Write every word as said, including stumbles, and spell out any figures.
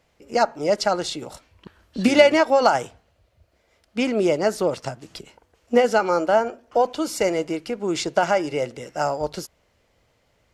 Yapmaya çalışıyor. Bilene kolay. Bilmeyene zor tabii ki. Ne zamandan? otuz senedir ki bu işi daha ileride. Daha otuz